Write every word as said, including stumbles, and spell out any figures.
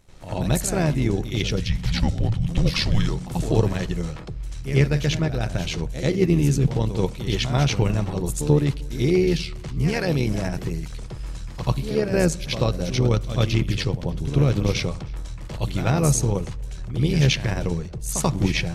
A Max Rádió és a gé té show pont hu talkshow-ja a Forma egyről. Érdekes meglátások, egyedi nézőpontok és máshol nem hallott sztorik és nyereményjáték. Aki kérdez, Stadler Zsolt, a gé pé show pont hu tulajdonosa. Aki válaszol, Méhes Károly, szakújság.